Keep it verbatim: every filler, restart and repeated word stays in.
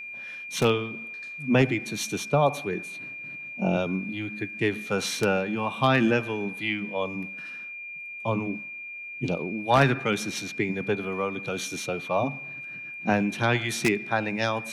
So maybe just to start with, um, you could give us uh, your high-level view on, on you know, why the process has been a bit of a roller coaster so far, and how you see it panning out